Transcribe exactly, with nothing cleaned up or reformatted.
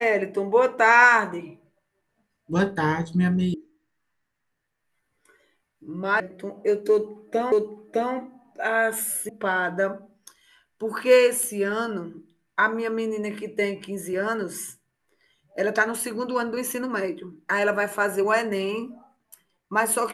Wellington, boa tarde. Boa tarde, minha amiga. Wellington, eu estou tão, tão acipada, porque esse ano, a minha menina que tem quinze anos, ela está no segundo ano do ensino médio. Aí ela vai fazer o Enem, mas só